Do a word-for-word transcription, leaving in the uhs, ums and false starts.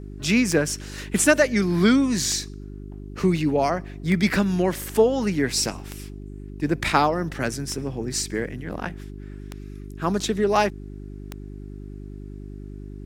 Jesus, it's not that you lose who you are, you become more fully yourself through the power and presence of the Holy Spirit in your life. How much of your life